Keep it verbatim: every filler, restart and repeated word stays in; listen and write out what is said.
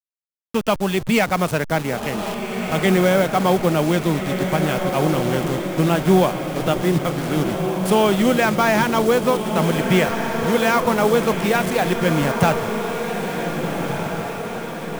tutakulipia kama serikali ya Kenya. Lakini wewe kama uko na uwezo ukifanya hauna uwezo, tunajua tutapima vizuri. So yule ambaye hana uwezo tutamlipia. Yule ako na uwezo kiasi alipe mia tatu.